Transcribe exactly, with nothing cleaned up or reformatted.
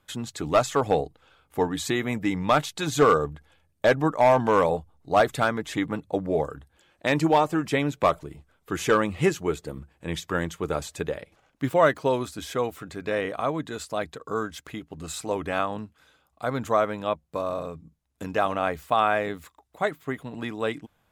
to Lester Holt for receiving the much-deserved Edward R. Murrow Lifetime Achievement Award, and to author James Buckley for sharing his wisdom and experience with us today. Before I close the show for today, I would just like to urge people to slow down. I've been driving up uh, and down I five quite frequently lately,